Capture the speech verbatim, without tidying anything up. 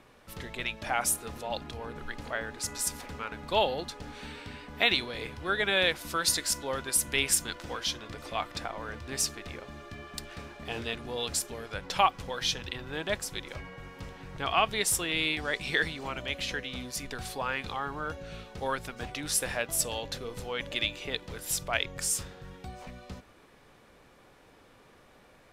after getting past the vault door that required a specific amount of gold. Anyway, we're gonna first explore this basement portion of the clock tower in this video, and then we'll explore the top portion in the next video. Now obviously right here you want to make sure to use either flying armor or the Medusa head soul to avoid getting hit with spikes.